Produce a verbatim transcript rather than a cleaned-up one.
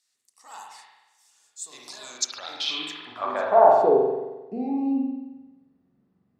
Crash. So includes crash. Okay. Crash. So any